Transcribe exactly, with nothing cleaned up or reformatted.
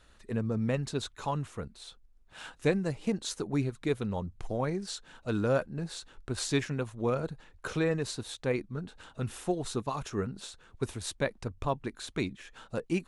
in a momentous conference, then the hints that we have given on poise, alertness, precision of word, clearness of statement, and force of utterance with respect to public speech are equal